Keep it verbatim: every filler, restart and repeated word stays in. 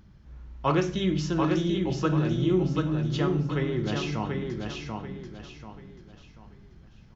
Augusty recently, Augusty opened recently a new Min Chiang Kueh restaurant. restaurant.